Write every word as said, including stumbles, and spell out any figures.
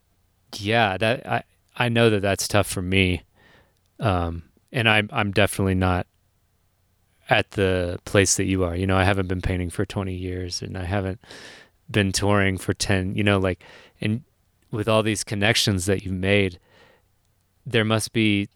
Yeah, that I, I know that that's tough for me. Um, and I'm, I'm definitely not at the place that you are. You know, I haven't been painting for twenty years and I haven't been touring for ten, you know, like, and with all these connections that you've made, there must be